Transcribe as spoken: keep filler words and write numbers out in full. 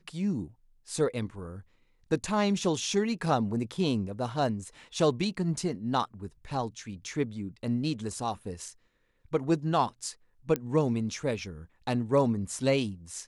you, Sir Emperor, the time shall surely come when the king of the Huns shall be content not with paltry tribute and needless office, but with naught but Roman treasure and Roman slaves.